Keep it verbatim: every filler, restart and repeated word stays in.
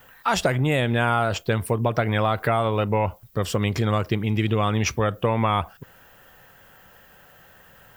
Až tak nie, mňa až ten fotbal tak nelákal, lebo prv som inklinoval k tým individuálnym športom a